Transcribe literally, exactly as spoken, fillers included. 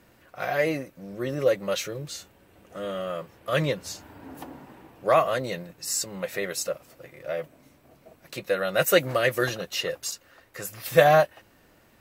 I really like mushrooms. Um, onions. Raw onion is some of my favorite stuff. Like I, I keep that around. That's like my version of chips. Because that,